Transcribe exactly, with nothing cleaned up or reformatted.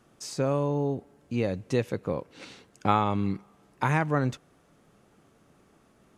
So, yeah, difficult. Um, I have run into